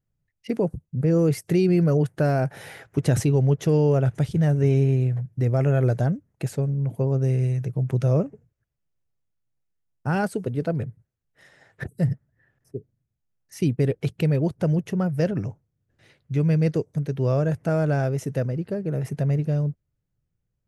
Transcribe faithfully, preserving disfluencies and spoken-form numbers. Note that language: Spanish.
Sí, pues, veo streaming, me gusta, pucha, sigo mucho a las páginas de, de Valorant Latam, que son juegos de, de computador. Ah, súper, yo también. Sí. Sí, pero es que me gusta mucho más verlo. Yo me meto, ponte tú, ahora estaba la B C T América, que la B C T América es un